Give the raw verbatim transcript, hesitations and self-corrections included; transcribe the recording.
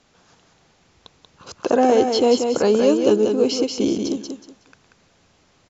вторая часть проезда на велосипеде